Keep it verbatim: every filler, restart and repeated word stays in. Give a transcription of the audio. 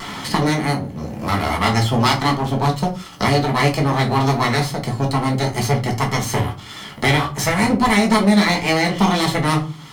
También, eh, además de Sumatra, por supuesto, hay otro país que no recuerdo cuál es, que justamente es el que está tercero. Pero se ven por ahí también eventos relacionados